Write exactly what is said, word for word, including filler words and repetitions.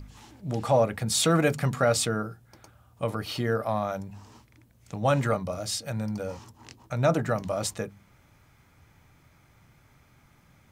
we'll call it a conservative compressor over here on the one drum bus, and then the another drum bus that